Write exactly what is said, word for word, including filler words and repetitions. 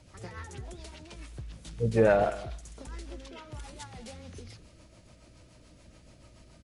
Udah.